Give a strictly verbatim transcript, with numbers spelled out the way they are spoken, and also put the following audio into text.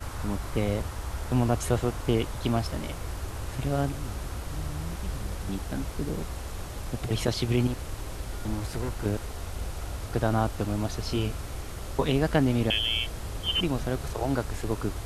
思って、友達誘って行きましたね。それは、に行ったんですけど、やっぱり久しぶりに、もうすごく楽だなって思いましたし、こう映画館で見る、一人もそれこそ音楽すごく